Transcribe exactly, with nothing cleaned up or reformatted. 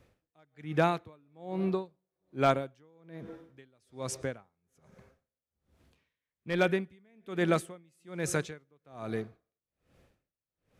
ha gridato al mondo la ragione della sua speranza. Nell'adempimento della sua missione sacerdotale,